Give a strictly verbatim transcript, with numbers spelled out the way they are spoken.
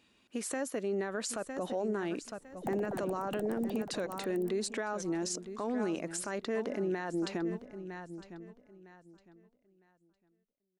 He says that he never slept the whole night, and that the laudanum he took to induce drowsiness only excited and maddened him.